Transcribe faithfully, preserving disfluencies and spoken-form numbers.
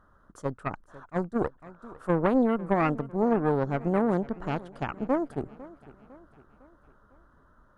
said Trot. I'll do it, for when you're gone, the Boolooroo will have no one to patch Cap'n Bill to.